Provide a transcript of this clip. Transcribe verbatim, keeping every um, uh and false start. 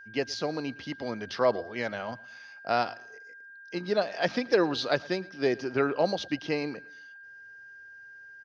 get so many people into trouble, you know. Uh, and, you know, I think there was, I think that there almost became